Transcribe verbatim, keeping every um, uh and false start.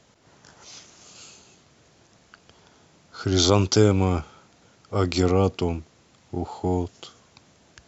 хризантема агератум уход